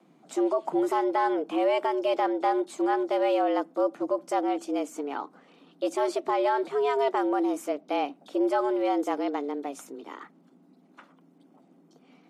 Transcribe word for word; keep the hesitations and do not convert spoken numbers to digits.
중국 공산당 대외관계 담당 중앙대외연락부 부국장을 지냈으며 이천십팔 년 평양을 방문했을 때 김정은 위원장을 만난 바 있습니다.